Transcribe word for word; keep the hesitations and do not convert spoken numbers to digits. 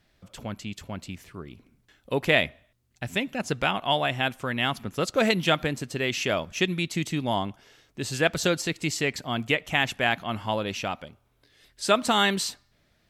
of twenty twenty-three. Okay, I think that's about all I had for announcements. Let's go ahead and jump into today's show. Shouldn't be too, too long. This is episode sixty-six on Get Cash Back on Holiday Shopping. Sometimes